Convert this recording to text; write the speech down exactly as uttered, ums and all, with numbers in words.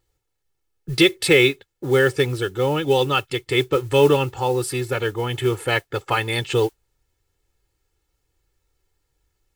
dictate where things are going. Well, not dictate, but vote on policies that are going to affect the financial